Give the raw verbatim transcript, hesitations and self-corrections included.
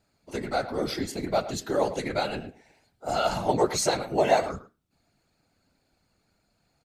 thinking about groceries, thinking about this girl, thinking about a uh, homework assignment, whatever.